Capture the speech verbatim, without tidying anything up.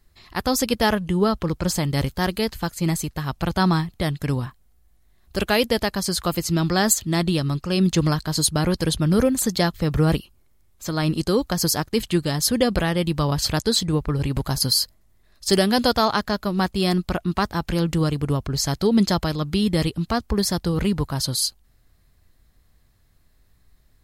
atau sekitar dua puluh persen dari target vaksinasi tahap pertama dan kedua. Terkait data kasus covid sembilan belas, Nadia mengklaim jumlah kasus baru terus menurun sejak Februari. Selain itu, kasus aktif juga sudah berada di bawah seratus dua puluh ribu kasus. Sedangkan total angka kematian per empat April dua ribu dua puluh satu mencapai lebih dari empat puluh satu ribu kasus.